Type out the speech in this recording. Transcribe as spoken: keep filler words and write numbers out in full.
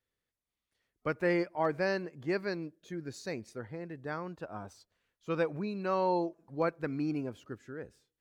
But they are then given to the saints. They're handed down to us so that we know what the meaning of Scripture is.